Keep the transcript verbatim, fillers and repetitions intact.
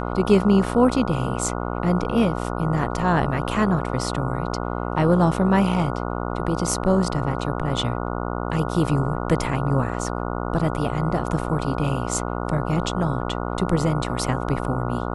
to give me forty days, and if in that time I cannot restore it, I will offer my head to be disposed of at your pleasure. I give you the time you ask, but at the end of the forty days, forget not to present yourself before me.